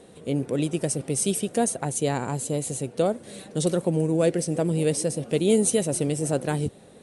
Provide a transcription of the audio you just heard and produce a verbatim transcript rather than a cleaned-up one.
en políticas específicas hacia, hacia ese sector. Nosotros como Uruguay presentamos diversas experiencias. Hace meses atrás